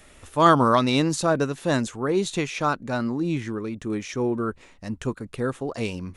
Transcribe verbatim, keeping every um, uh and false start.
The farmer on the inside of the fence raised his shotgun leisurely to his shoulder and took a careful aim.